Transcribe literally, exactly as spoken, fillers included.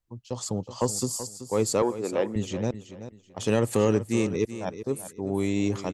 يكون شخص متخصص كويس أوي في علم الجينات عشان يعرف يغير الدي ان ايه بتاع الطفل ويخليه